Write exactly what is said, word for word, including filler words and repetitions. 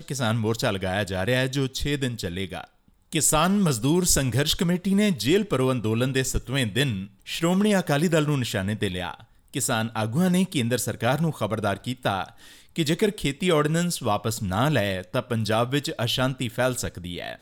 किसान मोर्चा लगाया जा रहा है जो छे दिन चलेगा। किसान मजदूर संघर्ष कमेटी ने जेल भरो अंदोलन के सत्वें दिन श्रोमणी अकाली दल नूं निशाने ते लिया। किसान आगुआं ने केंद्र सरकार नूं खबरदार कीता कि जेकर खेती ऑर्डीनेंस वापस ना लै तां पंजाब विच अशांति फैल सकदी है।